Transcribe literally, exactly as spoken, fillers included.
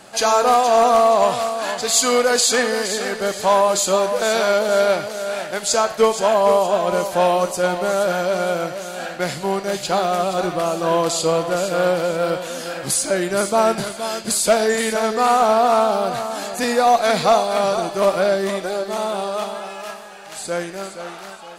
جراح چه شورشی به پا شده، امشب دوباره فاطمه مهمون کربلا شده. حسین من حسین من ضیاء هر دو عین من حسین من